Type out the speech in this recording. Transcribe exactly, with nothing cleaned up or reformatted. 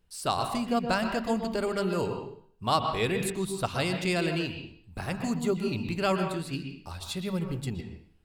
సాఫీగా bank account తెరవడంలో మా పేరెంట్స్కు సహాయం చేయాలని బ్యాంకు ఉద్యోగి ఇంటికి రావడం చూసి ఆశ్చర్యమనిపించింది.